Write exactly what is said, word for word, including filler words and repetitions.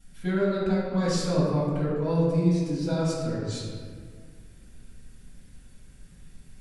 Fear I'll attack myself after all these disasters.